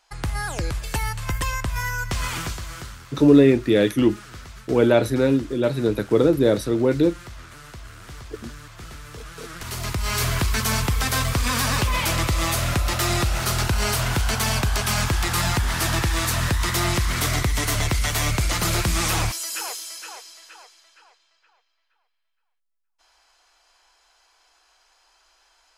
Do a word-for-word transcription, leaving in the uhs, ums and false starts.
Como la identidad del club. O el Arsenal, el Arsenal, ¿te acuerdas de Arsene Wenger?